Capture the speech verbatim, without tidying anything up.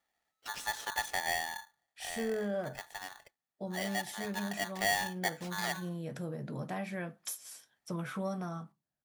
是我们市历史中心的中餐厅也特别多，但是怎么说呢？